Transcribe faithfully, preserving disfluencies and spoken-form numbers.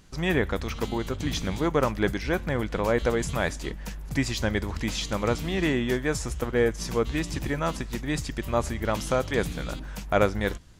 В размере катушка будет отличным выбором для бюджетной ультралайтовой снасти. В тысячном и двухтысячном размере ее вес составляет всего двести тринадцать и двести пятнадцать грамм соответственно, а размер